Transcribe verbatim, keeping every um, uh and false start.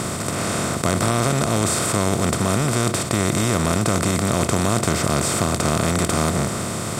Bei Paaren aus Frau und Mann wird der Ehemann dagegen automatisch als Vater eingetragen.